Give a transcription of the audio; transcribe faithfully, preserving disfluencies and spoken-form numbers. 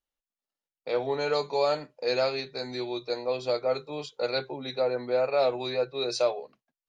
Egunerokoan eragiten diguten gauzak hartuz, errepublikaren beharra argudiatu dezagun.